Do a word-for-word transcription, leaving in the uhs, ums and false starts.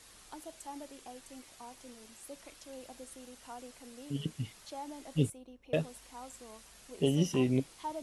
On September the eighteenth afternoon, Secretary of the City Party Committee, Chairman of the City People's Council, had a